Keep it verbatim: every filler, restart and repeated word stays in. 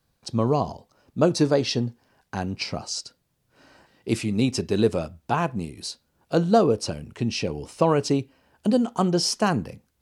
It's morale, motivation and trust. If you need to deliver bad news, a lower tone can show authority and an understanding